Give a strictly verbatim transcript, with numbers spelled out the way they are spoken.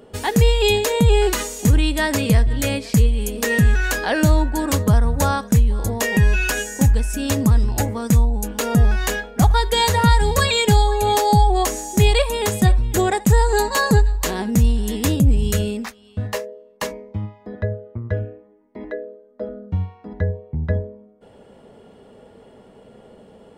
أمين وريقادي يقليشي اللو قرب رواقيو وقسيما أبضو لو قدد هروينو ميريسا مرتا أمين